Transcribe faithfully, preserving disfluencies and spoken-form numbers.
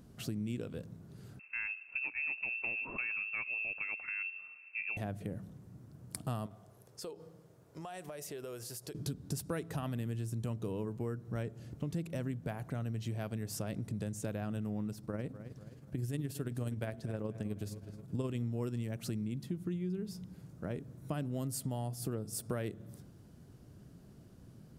actually need of it. Have here. Um, so my advice here, though, is just to, to, to sprite common images and don't go overboard, right? Don't take every background image you have on your site and condense that down into one to sprite, right, right. because then you're sort of going back to that old thing of just loading more than you actually need to for users, right? Find one small sort of sprite